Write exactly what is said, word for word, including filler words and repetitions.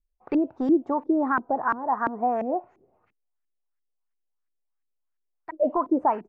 की जो कि यहाँ पर आ रहा है साइको की साइड